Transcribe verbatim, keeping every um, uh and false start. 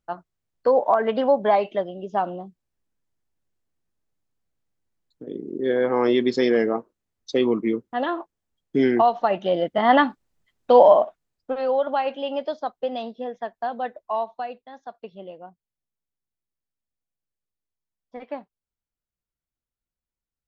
तो ऑलरेडी वो ब्राइट लगेंगी सामने। ये हाँ, ये भी सही रहेगा। सही बोल रही हो। है ना। हम्म। ऑफ वाइट ले लेते हैं, है ना। तो प्योर वाइट लेंगे तो सब पे नहीं खेल सकता, बट ऑफ वाइट ना सब पे खेलेगा। ठीक है।